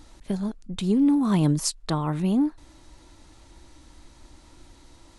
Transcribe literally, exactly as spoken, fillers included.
Philip, do you know I am starving?